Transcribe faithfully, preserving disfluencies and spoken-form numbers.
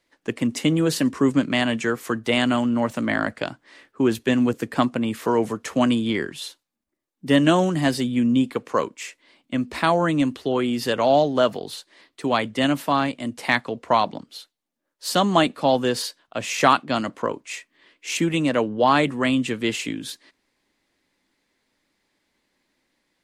the continuous improvement manager for Danone North America, who has been with the company for over twenty years. Danone has a unique approach, empowering employees at all levels to identify and tackle problems. Some might call this a shotgun approach, shooting at a wide range of issues